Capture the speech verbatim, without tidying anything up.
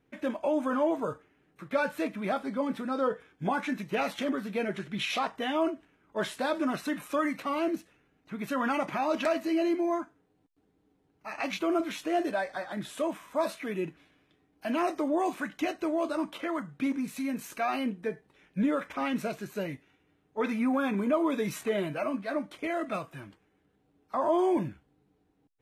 them over and over. For God's sake, do we have to go into another march into gas chambers again, or just be shot down, or stabbed in our sleep thirty times? So we can say we're not apologizing anymore? I, I just don't understand it. I, I, I'm so frustrated. And not at the world. Forget the world. I don't care what B B C and Sky and the New York Times has to say. Or the U N. We know where they stand. I don't, I don't care about them. Our own.